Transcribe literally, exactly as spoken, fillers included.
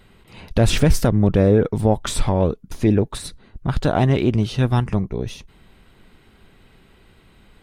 Das Schwestermodell Vauxhall Velux machte eine ähnliche Wandlung durch.